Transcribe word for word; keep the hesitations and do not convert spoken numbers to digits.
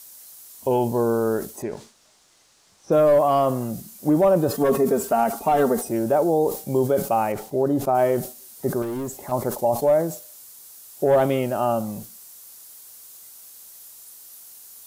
over two. So um, we want to just rotate this back pi over two. That will move it by forty-five degrees counterclockwise. Or I mean, um,